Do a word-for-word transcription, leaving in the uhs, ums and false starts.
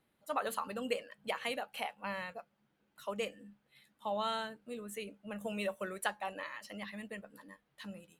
เจ้าบ่าวเจ้าสาวไม่ต้องเด่นอ่ะอยากให้แบบแขกมาแบบเขาเด่นเพราะว่าไม่รู้สิมันคงมีแต่คนรู้จักกันนะฉันอยากให้มันเป็นแบบนั้นนะทำไงดี